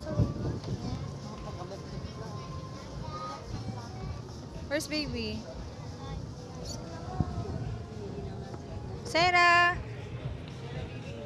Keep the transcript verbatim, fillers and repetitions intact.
Where's baby? Sarah!